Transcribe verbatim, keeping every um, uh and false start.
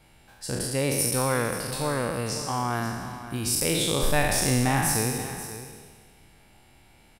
So today's tutorial, tutorial is on the spatial effects in Massive.